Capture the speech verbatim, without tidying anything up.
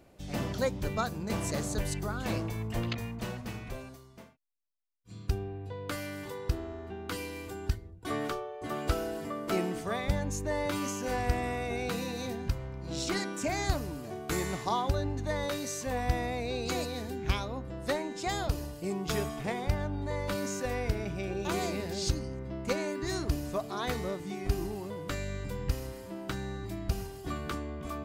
and click the button that says subscribe. In France they say Je t'aime. In Holland they say How Venjo. In Japan they say Je t'aime, for I love you.